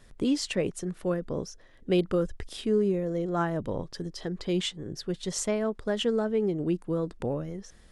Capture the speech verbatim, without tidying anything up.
These traits and foibles made both peculiarly liable to the temptations which assail pleasure-loving and weak-willed boys.